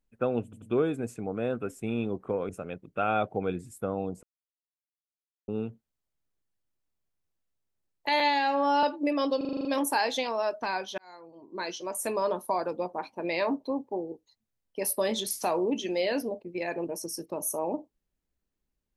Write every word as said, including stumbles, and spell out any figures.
Então, os dois nesse momento, assim, o que o pensamento tá, como eles estão. Um, É, ela me mandou mensagem, ela tá já mais de uma semana fora do apartamento por questões de saúde mesmo que vieram dessa situação.